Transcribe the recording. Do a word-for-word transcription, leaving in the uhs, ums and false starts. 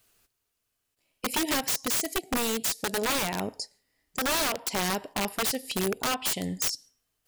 If you have specific needs for the layout, the Layout tab offers a few options.